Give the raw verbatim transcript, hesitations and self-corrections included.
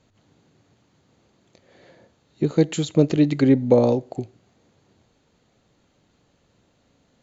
я хочу смотреть грибалку